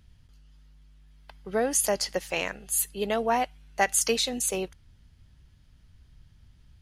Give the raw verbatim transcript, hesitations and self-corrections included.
Rose said to the fans, You know what, that station saved